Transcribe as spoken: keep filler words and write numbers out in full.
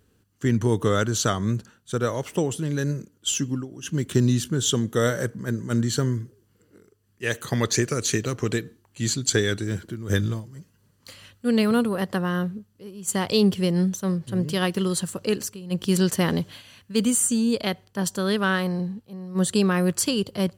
finde på at gøre det samme. Så der opstår sådan en eller anden psykologisk mekanisme, som gør, at man, man ligesom ja, kommer tættere og tættere på den gidseltager, det, det nu handler om. Ikke? Nu nævner du, at der var især en kvinde, som, som mm. direkte lod sig forelske en af gidseltagerne. Vil det sige, at der stadig var en, en måske majoritet af